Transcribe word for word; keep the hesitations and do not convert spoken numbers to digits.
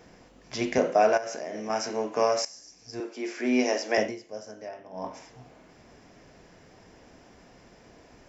Jacob Ballas and Masagos Zulkifli has met this person that I know of.